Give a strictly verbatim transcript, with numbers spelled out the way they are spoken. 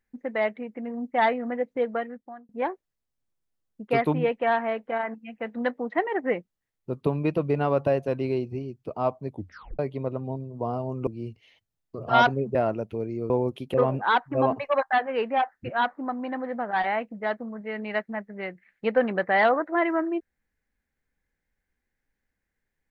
से बैठी, इतने दिन से आई हूँ मैं, जब से एक बार भी फोन किया कि तो कैसी तुम है, क्या है, क्या नहीं है, क्या तुमने पूछा मेरे से? तो तुम भी तो बिना बताए चली गई थी, तो आपने कुछ पूछा कि मतलब उन वहाँ उन लोग की, तो तो आप आपने क्या हालत हो रही हो तो कि क्या तो हम आपकी दवा। मम्मी को बता के गई थी, आपकी आपकी मम्मी ने मुझे भगाया है कि जा तू, मुझे नहीं रखना तुझे। ये तो नहीं बताया होगा तुम्हारी मम्मी